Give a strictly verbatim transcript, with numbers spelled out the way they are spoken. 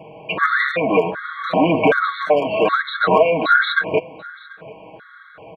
England, we've got